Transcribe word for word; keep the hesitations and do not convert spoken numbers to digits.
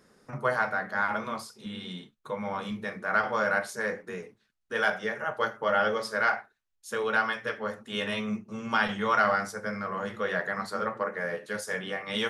pues atacarnos y como intentar apoderarse de, de la Tierra, pues por algo será. Seguramente pues tienen un mayor avance tecnológico ya que nosotros, porque de hecho serían ellos